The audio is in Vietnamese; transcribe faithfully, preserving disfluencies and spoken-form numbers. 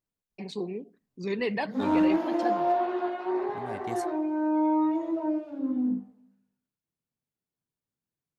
Đánh xuống dưới nền đất thì cái đấy vẫn là chân. Đúng rồi, tia sét.